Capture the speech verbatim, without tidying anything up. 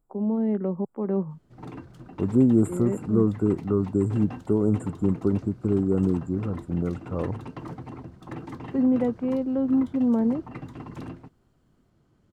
como del ojo por ojo. Oye, ¿y estos, Eh, los de, los de Egipto, en su tiempo en que creían ellos, al fin y al cabo? Pues mira que los musulmanes